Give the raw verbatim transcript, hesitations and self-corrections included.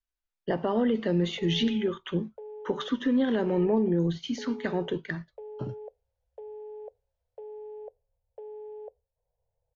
La parole est à Monsieur Gilles Lurton, pour soutenir l'amendement numéro six cent quarante-quatre.